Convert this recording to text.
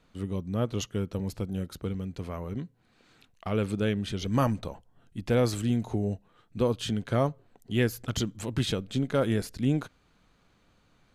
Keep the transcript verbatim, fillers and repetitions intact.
wygodna, troszkę tam ostatnio eksperymentowałem, ale wydaje mi się, że mam to. I teraz w linku do odcinka jest, znaczy w opisie odcinka jest link